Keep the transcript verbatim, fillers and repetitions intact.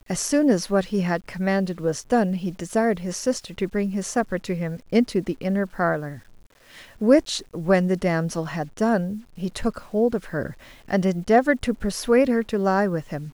As soon as what he had commanded was done, he desired his sister to bring his supper to him into the inner parlour. Which, when the damsel had done, he took hold of her, and endeavoured to persuade her to lie with him.